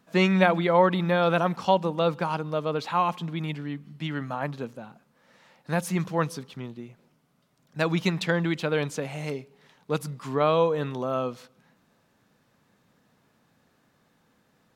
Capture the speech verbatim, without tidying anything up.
thing that we already know, that I'm called to love God and love others, how often do we need to re- be reminded of that? And that's the importance of community, that we can turn to each other and say, hey, let's grow in love.